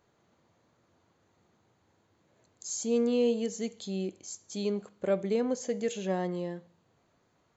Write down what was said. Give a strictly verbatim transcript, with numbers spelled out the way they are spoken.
синие языки стинг проблемы содержания